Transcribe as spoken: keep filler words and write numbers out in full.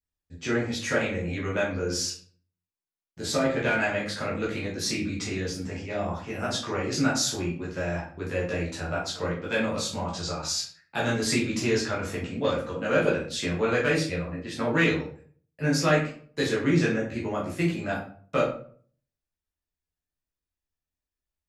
during his training, he remembers the psychodynamics kind of looking at the C B Ters and thinking, oh, yeah, that's great. Isn't that sweet with their, with their data? That's great, but they're not as smart as us. And then the C B Ters kind of thinking, well, they've got no evidence. You know, what are they basing it on? It's not real. And it's like, there's a reason that people might be thinking that, but